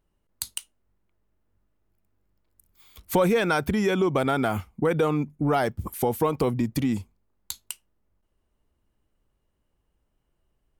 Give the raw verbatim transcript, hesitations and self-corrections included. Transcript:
For here na three yellow banana wey don ripe for front of the tree.